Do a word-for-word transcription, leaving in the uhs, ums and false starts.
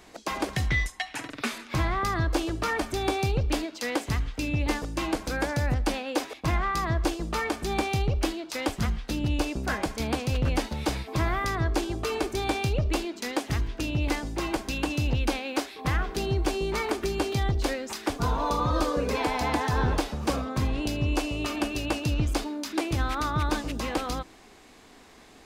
Happy birthday, Beatrice. Happy, happy birthday. Happy birthday, Beatrice. Happy birthday. Happy B-Day, Beatrice. Happy, happy B-Day. Happy B-Day, Beatrice. Oh yeah. Feliz cumpleaños.